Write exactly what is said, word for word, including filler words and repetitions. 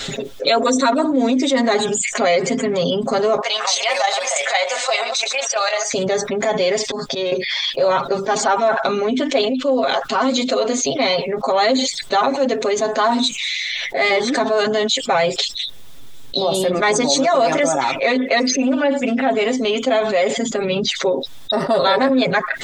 Eu gostava muito de andar de bicicleta também. Quando eu aprendi a andar de bicicleta foi um divisor, assim, das brincadeiras, porque eu, eu passava muito tempo, a tarde toda, assim, né? No colégio, estudava, depois à tarde é, ficava andando de bike. Nossa, é E, muito mas eu bom, eu tinha também outras, adorava. eu, eu tinha umas brincadeiras meio travessas também, tipo, lá na minha, na